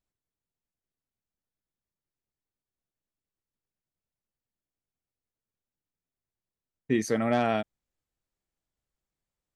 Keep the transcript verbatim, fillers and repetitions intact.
Sí, suena una,